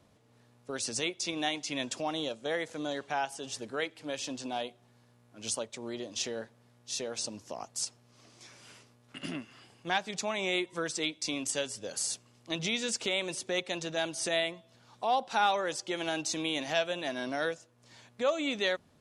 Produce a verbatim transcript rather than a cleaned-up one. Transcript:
Verses eighteen, nineteen, and twenty, a very familiar passage, the Great Commission tonight. I'd just like to read it and share, share some thoughts. Matthew twenty-eight, verse eighteen says this, "And Jesus came and spake unto them, saying, All power is given unto me in heaven and in earth. Go ye therefore